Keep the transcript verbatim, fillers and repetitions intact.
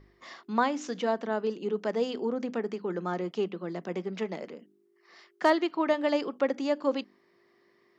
My சுஜாத்ராவில் இருப்பதை உறுதிப்படுத்திக் கொள்ளுமாறு கேட்டுக் கொள்ளப்படுகின்றனர். கல்விக்கூடங்களை உட்படுத்திய கோவிட்